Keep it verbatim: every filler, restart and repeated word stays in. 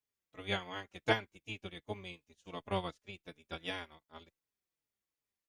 troviamo anche tanti titoli e commenti sulla prova scritta di italiano alle